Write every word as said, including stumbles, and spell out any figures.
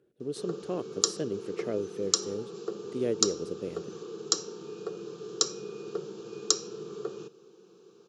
There was some talk of sending for Charlie Fairstairs, but the idea was abandoned.